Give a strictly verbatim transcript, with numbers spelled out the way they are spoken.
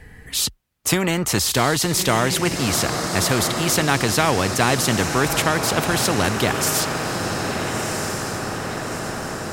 Tune in to Stars and Stars with Issa, as host Issa Nakazawa dives into birth charts of her celeb guests.